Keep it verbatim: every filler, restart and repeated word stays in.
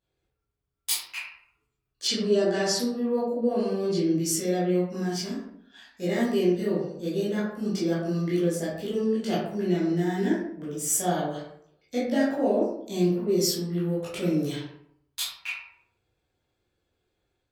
Kibuyaga asuubirwa okuba omulungi mu biseera by'okumakya era ng'empewo egenda kukuntira ku mbiro za kilomita kkumi na munaana buli ssaawa. Eddako enkuba esuubirwa okutonnya.